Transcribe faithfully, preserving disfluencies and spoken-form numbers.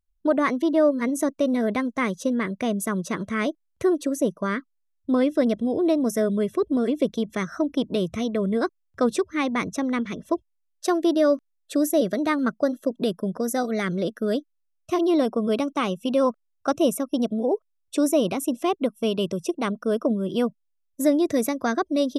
Một đoạn video ngắn do tê en đăng tải trên mạng kèm dòng trạng thái thương chú rể quá. Mới vừa nhập ngũ nên một giờ mười phút mới về kịp và không kịp để thay đồ nữa. Cầu chúc hai bạn trăm năm hạnh phúc. Trong video, chú rể vẫn đang mặc quân phục để cùng cô dâu làm lễ cưới. Theo như lời của người đăng tải video, có thể sau khi nhập ngũ, chú rể đã xin phép được về để tổ chức đám cưới cùng người yêu. Dường như thời gian quá gấp nên khi